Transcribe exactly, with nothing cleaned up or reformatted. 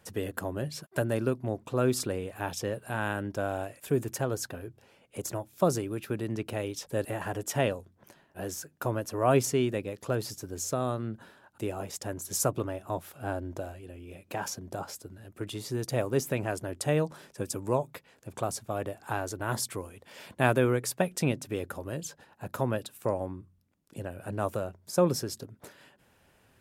to be a comet. Then they look more closely at it, and uh, through the telescope, it's not fuzzy, which would indicate that it had a tail. As comets are icy, they get closer to the sun. The ice tends to sublimate off, and uh, you know you get gas and dust, and it produces a tail. This thing has no tail, so it's a rock. They've classified it as an asteroid. Now, they were expecting it to be a comet, a comet from you know another solar system.